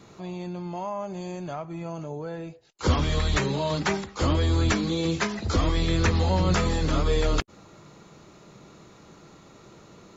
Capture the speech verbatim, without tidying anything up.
In the morning, I'll be on the way. Call me when you want, call me when you need. Call me in the morning, I'll be on the way.